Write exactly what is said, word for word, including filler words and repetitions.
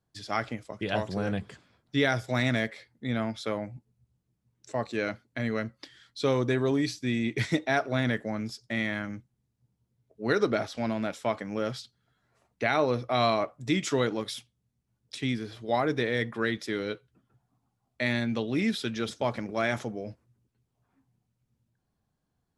Jesus, I can't fucking the talk Atlantic. To the Atlantic, you know, so fuck yeah. Anyway, so they released the Atlantic ones, and we're the best one on that fucking list. Dallas, uh, Detroit looks, Jesus, why did they add gray to it? And the Leafs are just fucking laughable.